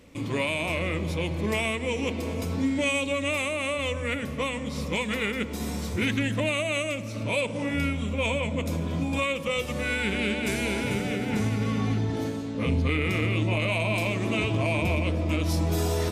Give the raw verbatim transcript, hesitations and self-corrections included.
Drive soprano, Madonna comes to me, speaking words of wisdom, let it be. Until my arm in darkness